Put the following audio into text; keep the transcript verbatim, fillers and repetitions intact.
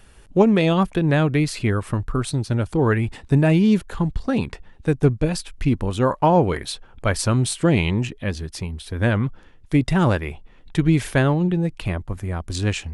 One may often nowadays hear from persons in authority the naive complaint that the best peoples are always, by some strange, as it seems to them, fatality, to be found in the camp of the opposition.